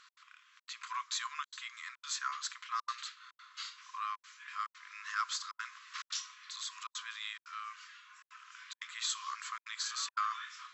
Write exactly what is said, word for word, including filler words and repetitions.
Die Produktion ist gegen Ende des Jahres geplant. Oder ja, in den Herbst rein. So dass wir die, äh, denke ich, so Anfang nächstes Jahr